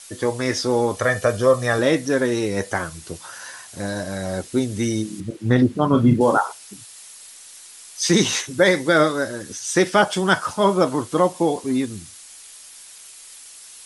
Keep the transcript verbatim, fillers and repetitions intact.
ci ho messo trenta giorni a leggere è tanto. Eh, quindi me li sono divorati. Sì, beh, beh, se faccio una cosa purtroppo io